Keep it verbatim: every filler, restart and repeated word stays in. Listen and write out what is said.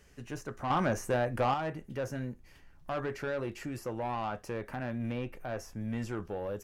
It's just a promise that God doesn't arbitrarily choose the law to kind of make us miserable. It's